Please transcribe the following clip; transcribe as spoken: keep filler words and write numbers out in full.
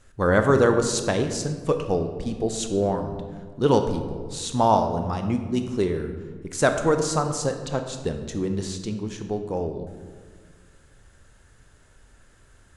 Wherever there was space and foothold, people swarmed. Little people, small and minutely clear, except where the sunset touched them to indistinguishable gold.